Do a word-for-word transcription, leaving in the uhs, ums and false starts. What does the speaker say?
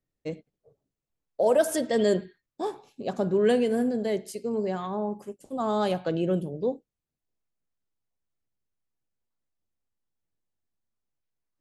어렸을 때는 어? 약간 놀라기는 했는데 지금은 그냥 아, 그렇구나. 약간 이런 정도?